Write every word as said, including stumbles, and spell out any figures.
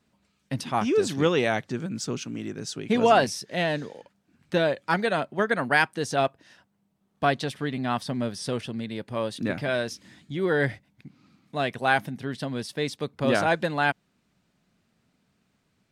and talk. He was really active in social media this week. He was, he? and the I'm gonna we're gonna wrap this up by just reading off some of his social media posts yeah. because you were like laughing through some of his Facebook posts. Yeah. I've been laughing.